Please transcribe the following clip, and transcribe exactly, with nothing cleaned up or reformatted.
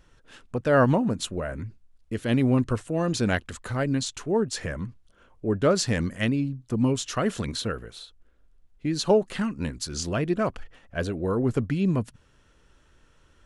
But there are moments when, if anyone performs an act of kindness towards him, or does him any the most trifling service, his whole countenance is lighted up, as it were, with a beam of